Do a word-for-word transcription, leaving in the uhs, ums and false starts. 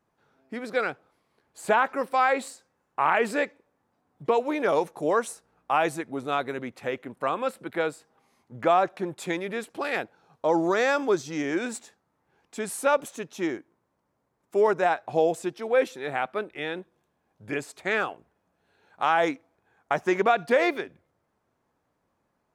He was going to sacrifice Isaac, but we know, of course, Isaac was not going to be taken from us because God continued his plan. A ram was used to substitute for that whole situation. It happened in this town. I, I think about David.